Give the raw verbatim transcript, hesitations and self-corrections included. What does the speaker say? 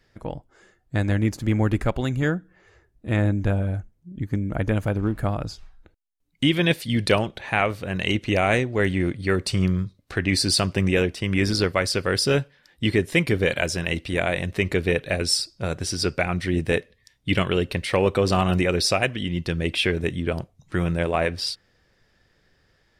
and there needs to be more decoupling here, and uh, you can identify the root cause. Even if you don't have an A P I where you your team produces something the other team uses or vice versa, you could think of it as an A P I and think of it as uh, this is a boundary that you don't really control what goes on on the other side, but you need to make sure that you don't ruin their lives.